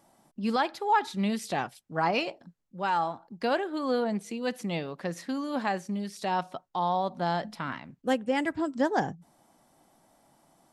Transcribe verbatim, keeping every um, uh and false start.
You like to watch new stuff, right? Well, go to Hulu and see what's new, because Hulu has new stuff all the time. Like Vanderpump Villa.